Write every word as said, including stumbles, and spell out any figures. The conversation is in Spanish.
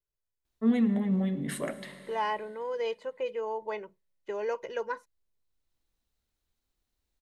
Muy, muy, muy, muy fuerte. Claro, no, de hecho que yo, bueno, yo lo, que- lo más